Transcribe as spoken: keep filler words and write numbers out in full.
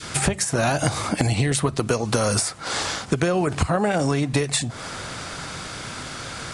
Fix that, and here's what the bill does. The bill would permanently ditch